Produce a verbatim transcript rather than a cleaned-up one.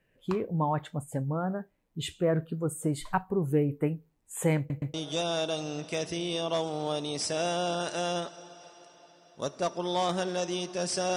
Aqui, uma ótima semana. Espero que vocês aproveitem sempre.